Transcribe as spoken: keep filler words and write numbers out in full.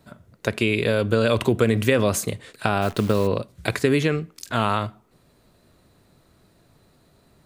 taky byly odkoupeny dvě vlastně. A to byl Activision a